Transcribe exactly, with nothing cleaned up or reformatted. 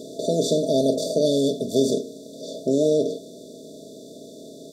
person on a client visit will